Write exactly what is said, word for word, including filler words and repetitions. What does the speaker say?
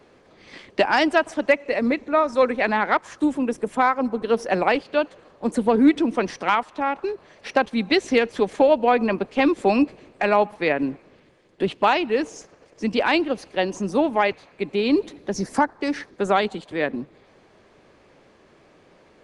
Der Einsatz verdeckter Ermittler soll durch eine Herabstufung des Gefahrenbegriffs erleichtert und zur Verhütung von Straftaten statt wie bisher zur vorbeugenden Bekämpfung erlaubt werden. Durch beides sind die Eingriffsgrenzen so weit gedehnt, dass sie faktisch beseitigt werden.